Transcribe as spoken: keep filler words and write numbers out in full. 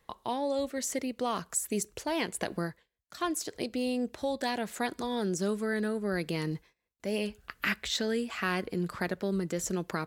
all over city blocks, these plants that were constantly being pulled out of front lawns over and over again, they actually had incredible medicinal properties.